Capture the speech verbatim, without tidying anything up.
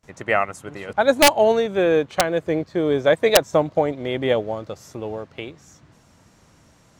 to be honest with you. And it's not only the China thing too, is I think at some point maybe I want a slower pace.